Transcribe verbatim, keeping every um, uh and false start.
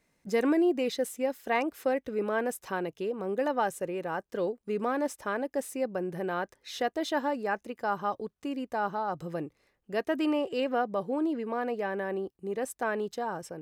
Germany देशस्य Frankfurt विमानस्थानके मङ्गलवासरे रात्रौ विमानस्थानकस्य बन्धनात् शतशः यात्रिकाः उत्तीरिताः अभवन्, गतदिने एव बहूनि विमानयानानि निरस्तानि च आसन्।